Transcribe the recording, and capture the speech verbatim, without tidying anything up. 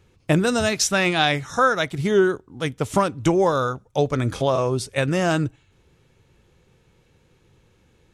And then the next thing I heard, I could hear like the front door open and close. And then